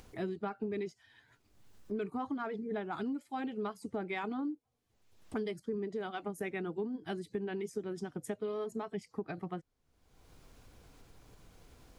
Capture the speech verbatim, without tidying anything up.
Also Backen bin ich, mit Kochen habe ich mich leider angefreundet und mache super gerne und experimentiere auch einfach sehr gerne rum. Also ich bin dann nicht so, dass ich nach Rezept oder was mache. Ich gucke einfach, was